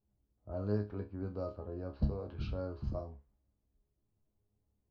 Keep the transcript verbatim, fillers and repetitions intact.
олег ликвидатор я все решаю сам